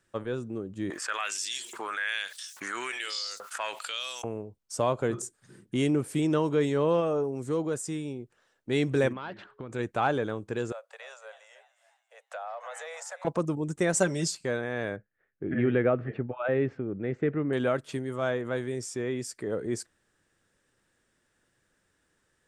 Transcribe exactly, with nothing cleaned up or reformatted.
talvez no, de, sei lá, Zico, né? Júnior, Falcão, Sócrates. E no fim não ganhou um jogo assim, meio emblemático contra a Itália, né? Um três a três ali e tal. Mas é isso, a Copa do Mundo tem essa mística, né? E o legal do futebol é isso, nem sempre o melhor time vai, vai vencer, isso que, isso